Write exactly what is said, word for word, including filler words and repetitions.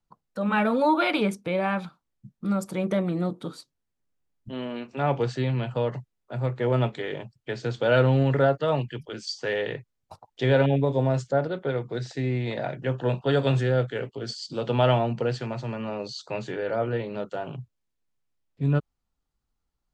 tomar un Uber y esperar unos treinta minutos. Mm, no, pues sí, mejor, mejor que bueno que, que se esperaron un rato, aunque pues eh, llegaron un poco más tarde, pero pues sí, ah, yo, cro- yo considero que pues lo tomaron a un precio más o menos considerable y no tan, y no